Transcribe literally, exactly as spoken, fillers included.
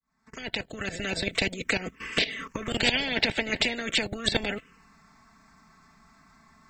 hata kura zinazohitajika. Wabunge hao watafanya tena uchaguzi wa